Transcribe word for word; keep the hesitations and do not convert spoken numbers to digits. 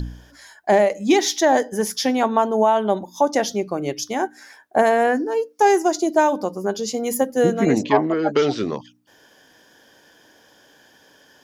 Jeszcze ze skrzynią manualną, chociaż niekoniecznie. No i to jest właśnie to auto, to znaczy się niestety... No jest silnikiem benzynowym.